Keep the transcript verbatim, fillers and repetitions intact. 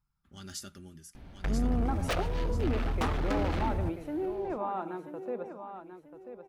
お話だと思うんですけど、お話だと思うんですけど、うん、なんかそうなんですけど、まあでもいちねんめはなんか例えばなんか例えば